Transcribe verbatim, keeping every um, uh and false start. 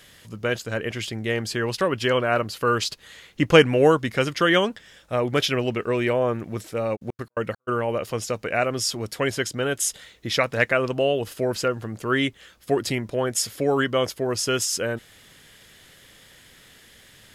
The bench that had interesting games here. We'll start with Jalen Adams first. He played more because of Trae Young. Uh, we mentioned him a little bit early on with, uh, with regard to Huerter and all that fun stuff, but Adams with twenty-six minutes, he shot the heck out of the ball with four of seven from three, fourteen points, four rebounds, four assists, and